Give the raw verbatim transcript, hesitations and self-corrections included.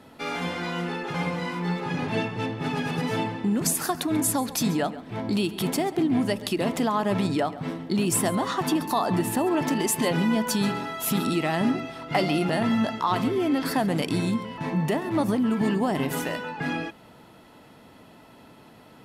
نسخة صوتية لكتاب المذكرات العربية لسماحة قائد الثورة الإسلامية في إيران الإمام علي الخامنئي دام ظله الوارف.